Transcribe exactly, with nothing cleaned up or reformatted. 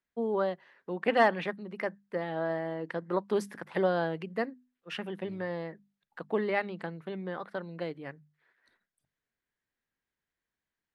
و وكده أنا شايف إن دي كانت كانت plot twist كانت حلوة جدًا، وشايف الفيلم إمم. ككُل يعني كان فيلم أكتر من جيد يعني.